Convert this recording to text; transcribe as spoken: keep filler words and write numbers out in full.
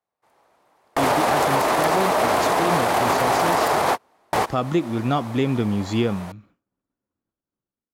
If the items travel to explain the processes, the public will not blame the museum.